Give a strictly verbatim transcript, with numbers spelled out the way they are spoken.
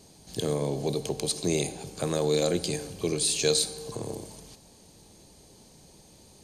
Водопропускные канавы и арыки тоже сейчас